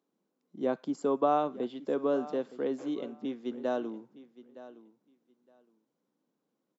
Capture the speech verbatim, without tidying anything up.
Yaki Soba, Vegetable Jalfrezi and Beef Vindaloo.